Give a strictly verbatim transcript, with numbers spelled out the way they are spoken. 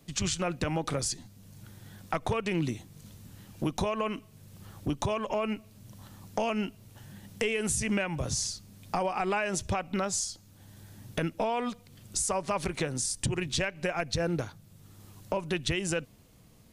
institutional democracy. Accordingly, we call on, we call on, on A N C members, our alliance partners, and all South Africans to reject the agenda of the J Z